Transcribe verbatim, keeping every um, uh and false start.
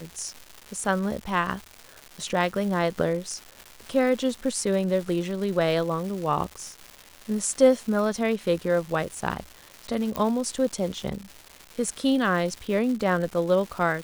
the sunlit path, the straggling idlers, the carriages pursuing their leisurely way along the walks, and the stiff military figure of Whiteside, standing almost to attention, his keen eyes peering down at the little cart